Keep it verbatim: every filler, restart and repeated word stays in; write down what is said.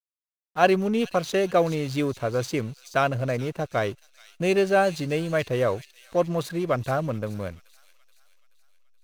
आरिमुनि फारसे गावनि जिउ थाजासिम दान होनायनि थाखाय नैरोजा जिनै मायथाइयाव पद्मश्री बान्था मोनदोंमोन।